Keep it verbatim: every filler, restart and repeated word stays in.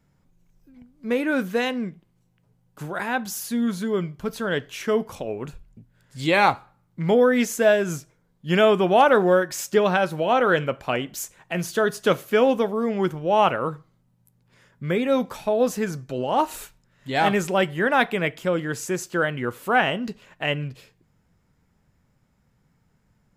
Mato then grabs Suzu and puts her in a chokehold. Yeah. Mori says, you know, the waterworks still has water in the pipes, and starts to fill the room with water. Mato calls his bluff. Yeah. And is like, you're not going to kill your sister and your friend. And